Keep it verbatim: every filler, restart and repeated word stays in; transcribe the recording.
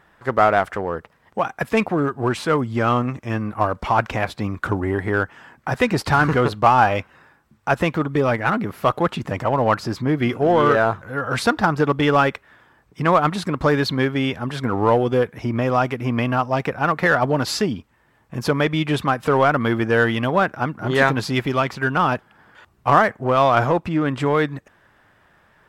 about afterward? Well, I think we're we're so young in our podcasting career here. I think as time goes by, I think it'll be like, I don't give a fuck what you think. I want to watch this movie. Or, yeah. or, or sometimes it'll be like, you know what? I'm just going to play this movie. I'm just going to roll with it. He may like it. He may not like it. I don't care. I want to see. And so maybe you just might throw out a movie there. You know what? I'm, I'm yeah. just going to see if he likes it or not. All right. Well, I hope you enjoyed